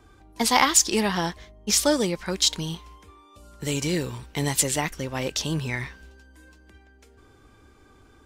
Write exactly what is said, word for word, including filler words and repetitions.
As I asked Iroha, he slowly approached me. They do, and that's exactly why it came here.